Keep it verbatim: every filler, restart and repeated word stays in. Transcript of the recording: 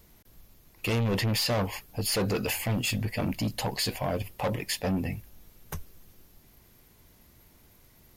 Gaimard himself had said that the French had become detoxified of public spending.